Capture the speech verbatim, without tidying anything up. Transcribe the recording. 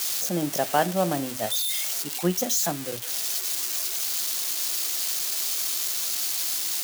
Són entrepans o amanides i cuites amb bru.